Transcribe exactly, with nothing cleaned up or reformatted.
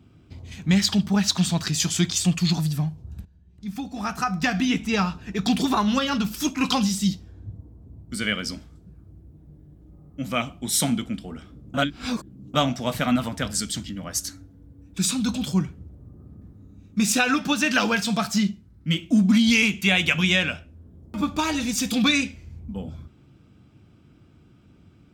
Mais est-ce qu'on pourrait se concentrer sur ceux qui sont toujours vivants? Il faut qu'on rattrape Gabi et Théa, et qu'on trouve un moyen de foutre le camp d'ici. Vous avez raison. On va au centre de contrôle. Là, là, on pourra faire un inventaire des options qui nous restent. Le centre de contrôle? Mais c'est à l'opposé de là où elles sont parties. Mais oubliez Théa et Gabriel. On peut pas les laisser tomber. Bon.